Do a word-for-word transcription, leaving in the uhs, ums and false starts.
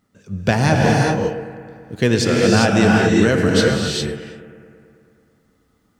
Babel. Okay, there's an idea of reverence.